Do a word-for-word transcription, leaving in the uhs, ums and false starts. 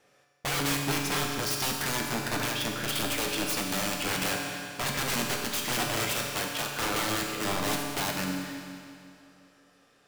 Um, my talk was Steve Cohen from Compassion Christian Church in Savannah, Georgia. My comment about the street worship by Chuck Rowland, you know, like that, and